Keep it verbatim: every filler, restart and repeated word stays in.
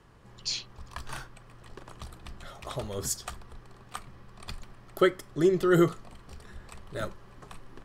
Almost. Quick, lean through. No.